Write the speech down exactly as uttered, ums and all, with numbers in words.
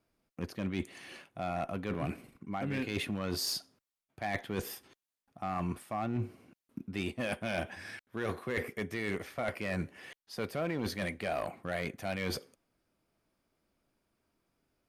It's going to be uh, a good one. My I mean, vacation was packed with um, fun. The uh, real quick, dude, fucking. So Tony was going to go, right? Tony was